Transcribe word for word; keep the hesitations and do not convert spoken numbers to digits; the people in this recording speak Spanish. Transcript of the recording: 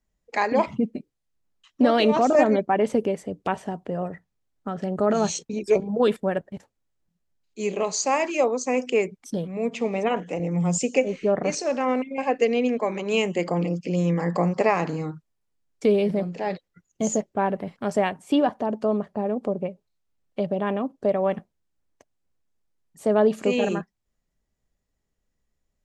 ¿Calor? ¿No No, te en va a Córdoba me hacer? parece que se pasa peor. O sea, en Córdoba Y, y son Ro- muy fuertes. y Rosario, vos sabés que Sí, mucha humedad tenemos, así que sí, qué horror. eso no, no vas a tener inconveniente con el clima, al contrario, Sí, al ese, contrario. esa es parte. O sea, sí va a estar todo más caro porque es verano, pero bueno, se va a disfrutar Sí, más.